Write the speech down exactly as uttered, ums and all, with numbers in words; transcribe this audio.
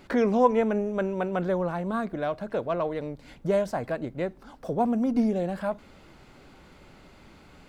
คือโลกนี้มันมันมันมันเลวร้ายมากอยู่แล้วถ้าเกิดว่าเรายังแย่ใส่กันอีกเนี่ยผมว่ามันไม่ดีเลยนะครับ